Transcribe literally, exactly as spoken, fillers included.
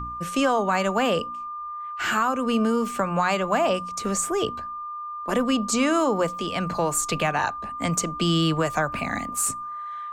feel wide awake. How do we move from wide awake to asleep? What do we do with the impulse to get up and to be with our parents?